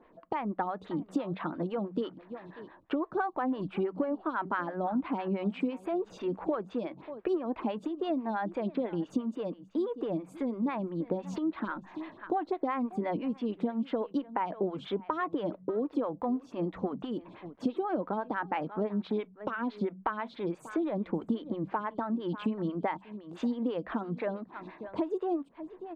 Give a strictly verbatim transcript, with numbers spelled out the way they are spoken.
半导体建厂的用地。竹科管理局规划把龙潭园区三期扩建，并由台积电呢在这里新建 一点四奈米的新厂。不过这个案子呢，预计征收一百五十八点五九公顷土地，其中有高达百分之八十八是私人土地，引发当地居民的激烈抗争。台积电